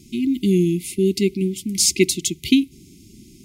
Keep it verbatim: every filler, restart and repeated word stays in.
øh, fået diagnosen skizotopi.